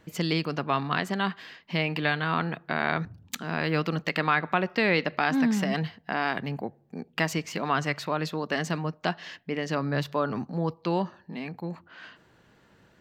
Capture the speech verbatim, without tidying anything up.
Itse liikuntavammaisena henkilönä on ö, ö, joutunut tekemään aika paljon töitä päästäkseen mm. ö, niin kuin käsiksi omaan seksuaalisuuteensa, mutta miten se on myös voinut muuttua niin kuin